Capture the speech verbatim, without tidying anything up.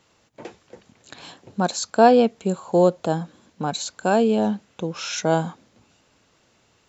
морская пехота морская душа